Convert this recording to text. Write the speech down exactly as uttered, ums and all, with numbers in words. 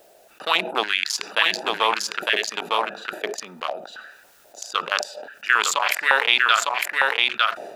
Point release, that is devoted to, that is devoted to fixing bugs. So that's Jira Software eight. Software eight.